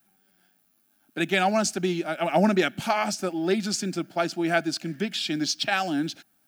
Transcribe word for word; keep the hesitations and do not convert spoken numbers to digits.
But again, I want us to be, I, I want to be a pastor that leads us into a place where we have this conviction, this challenge,